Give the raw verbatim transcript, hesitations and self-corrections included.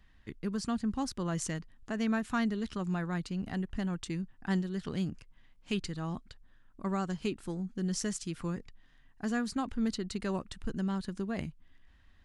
It was not impossible, I said, that they might find a little of my writing, and a pen or two, and a little ink. Hated art, or rather hateful the necessity for it, as I was not permitted to go up to put them out of the way.